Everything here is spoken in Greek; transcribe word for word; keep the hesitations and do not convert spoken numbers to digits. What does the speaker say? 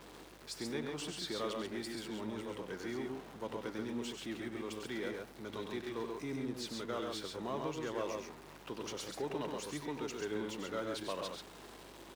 Στην έκδοση της σειράς μεγίστης της Μονής Βατοπεδίου, Βατοπεδινή Μουσική Βίβλος τρία, με τον τίτλο «Ύμνη της Μεγάλης Εβδομάδος», διαβάζω το δοξαστικό των αποστήχων του Εσπερινού της Μεγάλης Παρασκευής.